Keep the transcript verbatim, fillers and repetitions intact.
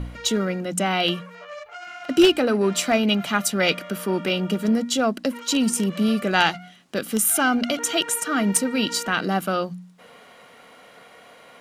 during the day. A bugler will train in Catterick before being given the job of duty bugler, but for some it takes time to reach that level.